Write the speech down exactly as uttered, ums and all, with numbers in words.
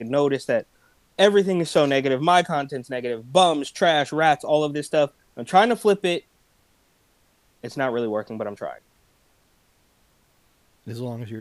notice that everything is so negative. My content's negative. Bums, trash, rats, all of this stuff. I'm trying to flip it. It's not really working, but I'm trying. As long as you're